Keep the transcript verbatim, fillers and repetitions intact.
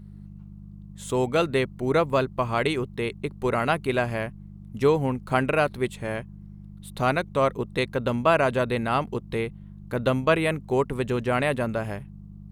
ਸੋਗਲ ਦੇ ਪੂਰਬ ਵੱਲ ਪਹਾੜੀ ਉੱਤੇ ਇੱਕ ਪੁਰਾਣਾ ਕਿਲ੍ਹਾ ਹੈ, ਜੋ ਹੁਣ ਖੰਡਰਾਤ ਵਿੱਚ ਹੈ, ਸਥਾਨਕ ਤੌਰ ਉੱਤੇ ਕਦੰਬਾ ਰਾਜਾ ਦੇ ਨਾਮ ਉੱਤੇ ਕਦੰਬਰਯਨ ਕੋਟ ਵਜੋਂ ਜਾਣਿਆ ਜਾਂਦਾ ਹੈ।